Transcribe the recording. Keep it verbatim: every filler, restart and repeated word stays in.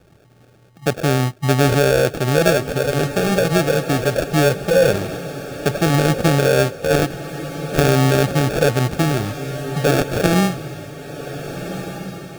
Because there was a, a literature, and it's saying that he wrote at P S N between nineteen oh eight and nineteen seventeen, that